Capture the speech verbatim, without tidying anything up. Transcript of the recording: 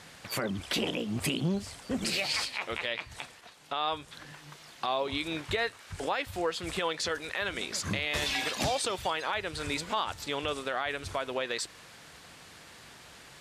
From killing things. Okay. Um, oh, you can get life force from killing certain enemies, and you can also find items in these pots. You'll know that they're items by the way they